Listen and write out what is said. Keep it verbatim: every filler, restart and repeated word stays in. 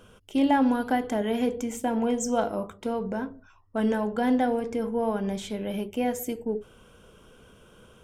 Kila mwaka tarehe tisa mwezi wa Oktoba, Wana-Uganda wote huwa wanasherehekea siku